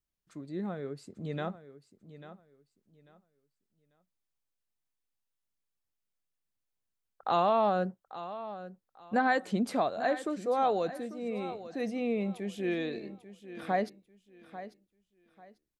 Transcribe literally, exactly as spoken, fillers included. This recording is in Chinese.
主机上游戏，你呢？你呢？哦，那还挺巧的。哎，说实话，我最近最近就是还